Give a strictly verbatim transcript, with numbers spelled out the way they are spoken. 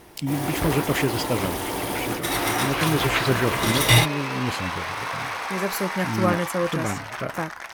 I być może to się zestarzało. Natomiast jeśli chodzi o klimat, to nie, nie sądzę, że to nie jest absolutnie aktualny nie, cały czas. Nie, tak. tak.